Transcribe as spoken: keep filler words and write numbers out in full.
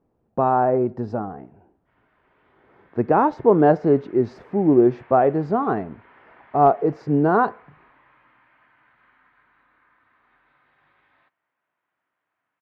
by design. The gospel message is foolish by design. Uh, it's not